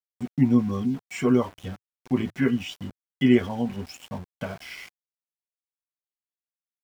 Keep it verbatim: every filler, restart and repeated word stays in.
une aumône sur leurs biens pour les purifier et les rendre sans tache.